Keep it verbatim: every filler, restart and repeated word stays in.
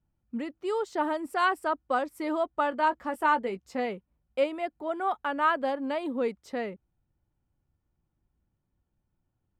मृत्यु शहंशाह सबपर सेहो पर्दा खसा दैत छै, एहिमे कोनो अनादर नहि होइत छै।